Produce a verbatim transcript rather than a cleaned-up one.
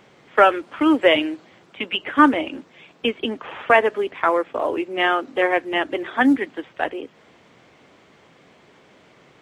from proving to becoming is incredibly powerful. We've now, there have now been hundreds of studies